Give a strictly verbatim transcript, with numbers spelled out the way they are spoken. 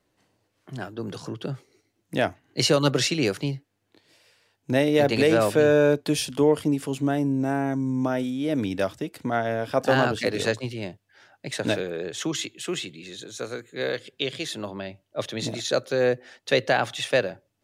Nou, doe hem de groeten. Ja. Is hij al naar Brazilië of niet? Nee, hij bleef uh, tussendoor, ging hij volgens mij naar Miami, dacht ik. Maar hij gaat wel ah, naar Brazilië. Oké, dus hij is niet hier. Ik zag nee. uh, Susi, Susi, die zat ik uh, eergisteren nog mee. Of tenminste, ja. die zat uh, twee tafeltjes verder.